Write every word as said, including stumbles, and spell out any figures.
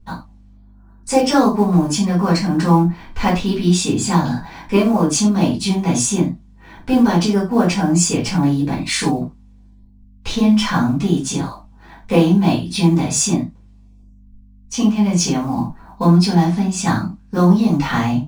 在照顾母亲的过程中，他提笔写下了给母亲美君的信，并把这个过程写成了一本书。天长地久，给美君的信。今天的节目，我们就来分享龙应台